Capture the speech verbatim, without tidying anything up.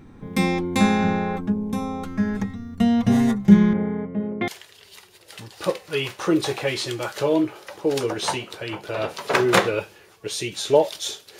Put the printer casing back on, pull the receipt paper through the receipt slots,